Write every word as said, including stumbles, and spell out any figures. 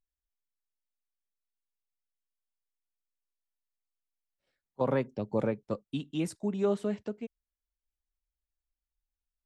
Correcto, correcto. Y, y es curioso esto que